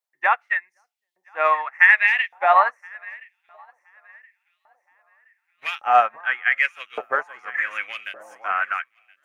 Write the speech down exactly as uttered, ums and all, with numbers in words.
Productions. So have at it, fellas. Well, uh, I, I guess I'll go first because I'm the only one that's uh, not